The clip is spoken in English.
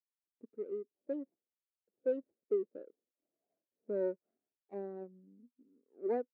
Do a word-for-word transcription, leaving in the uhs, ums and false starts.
to create safe safe spaces. So um what